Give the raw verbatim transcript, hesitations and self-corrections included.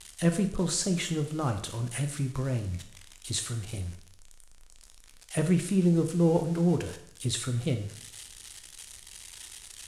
Every pulsation of light on every brain is from him. Every feeling of law and order is from him.